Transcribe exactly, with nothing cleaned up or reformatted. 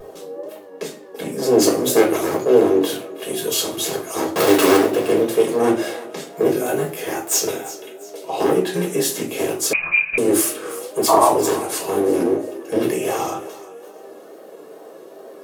Diesen Samstagabend, dieser Samstagabend beginnt wie immer mit einer Kerze. Heute ist die Kerze und zwar von seiner Freundin Lea.